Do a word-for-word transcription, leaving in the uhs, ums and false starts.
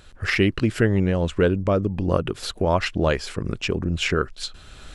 her shapely fingernails reddened by the blood of squashed lice from the children's shirts.